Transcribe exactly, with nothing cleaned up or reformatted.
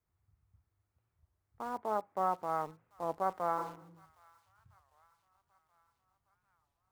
папа папа па па па